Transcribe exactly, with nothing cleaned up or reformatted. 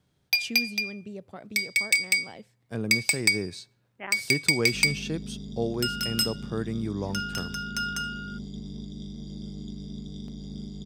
choose you and be a part, be your partner in life. And let me say this. Yeah. Situationships always end up hurting you long term.